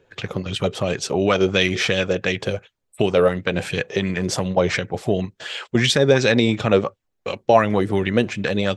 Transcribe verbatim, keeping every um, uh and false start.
click on those websites, or whether they share their data for their own benefit in, in some way, shape or form. Would you say there's any kind of, barring what you've already mentioned, any other